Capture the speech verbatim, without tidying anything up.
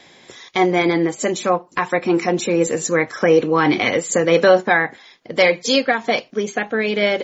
And then in the Central African countries is where clade one is. So they both are, they're geographically separated